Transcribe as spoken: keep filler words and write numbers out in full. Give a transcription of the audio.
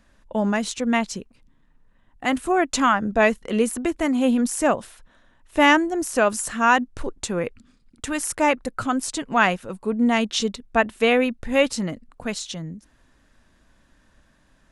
almost dramatic. And for a time both Elizabeth and he himself found themselves hard put to it to escape the constant wave of good-natured but very pertinent questions.